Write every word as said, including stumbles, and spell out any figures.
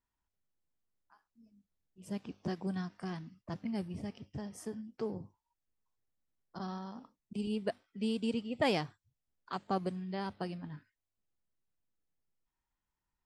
Bisa kita gunakan, tapi nggak bisa kita sentuh. Uh, di, di diri kita ya? Apa benda, apa gimana?